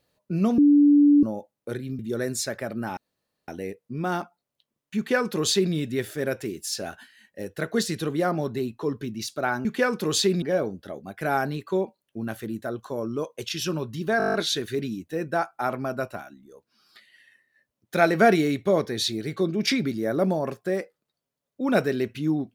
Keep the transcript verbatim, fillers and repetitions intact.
non di violenza carnale, ma più che altro segni di efferatezza. Eh, tra questi troviamo dei colpi di spranga, più che altro segni di un trauma cranico, una ferita al collo, e ci sono diverse ferite da arma da taglio. Tra le varie ipotesi riconducibili alla morte, una delle più